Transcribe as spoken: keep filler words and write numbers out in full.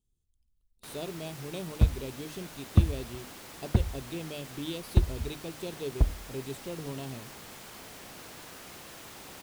Sir ਮੈਂ ਹੁਣੇ-ਹੁਣੇ graduation ਕੀਤੀ ਹੈ ਜੀ ਅਤੇ ਅੱਗੇ ਮੈਂ ਬੀ ਐੱਸ ਸੀ ਐਗਰੀਕਲਚਰ ਦੇ ਵਿੱਚ ਰਜਿਸਟਰਡ ਹੋਣਾ ਹੈ।